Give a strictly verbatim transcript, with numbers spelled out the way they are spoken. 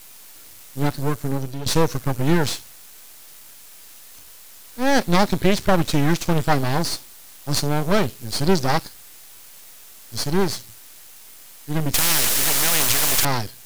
You have to work for another D S O for a couple of years. Eh, non-compete's probably two years, twenty-five miles. That's a long way. Yes, it is, Doc. Yes, it is. You're going to be tired. You're going to millions. You're going to be tired.